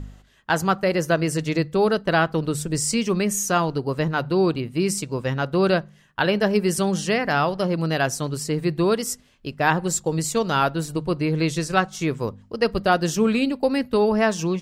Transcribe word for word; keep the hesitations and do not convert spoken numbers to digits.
As matérias da mesa diretora tratam do subsídio mensal do governador e vice-governadora, além da revisão geral da remuneração dos servidores e cargos comissionados do Poder Legislativo. O deputado Julinho comentou o reajuste